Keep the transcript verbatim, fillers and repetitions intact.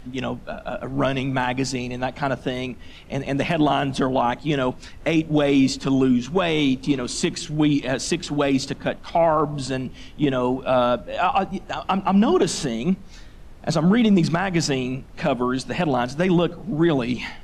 you know, a, a running magazine and that kind of thing. And, and the headlines are like, you know, eight ways to lose weight, you know, six, we, uh, six ways to cut carbs. And, you know, uh, I, I'm, I'm noticing as I'm reading these magazine covers, the headlines, they look really